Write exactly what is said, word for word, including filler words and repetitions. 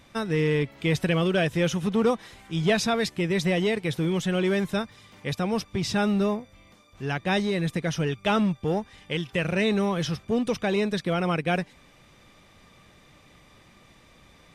de que Extremadura decida su futuro, y ya sabes que desde ayer que estuvimos en Olivenza estamos pisando la calle, en este caso el campo, el terreno, esos puntos calientes que van a marcar